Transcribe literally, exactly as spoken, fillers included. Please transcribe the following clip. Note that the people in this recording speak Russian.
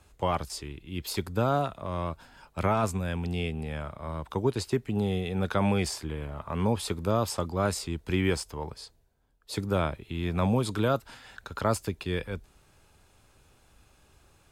партий, и всегда разное мнение, в какой-то степени инакомыслие, оно всегда в согласии приветствовалось. Всегда. И, на мой взгляд, как раз-таки это